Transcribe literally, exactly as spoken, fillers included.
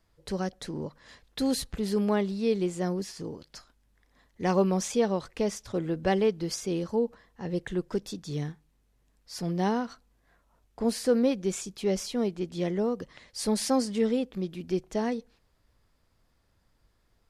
tour à tour, tous plus ou moins liés les uns aux autres. La romancière orchestre le ballet de ses héros avec le quotidien. Son art, consommer des situations et des dialogues, son sens du rythme et du détail,